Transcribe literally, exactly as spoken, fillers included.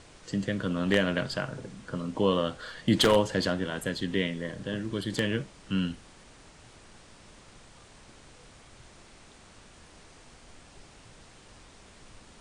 今天可能练了两下，可能过了一周才想起来再去练一练。但是如果去健身，嗯，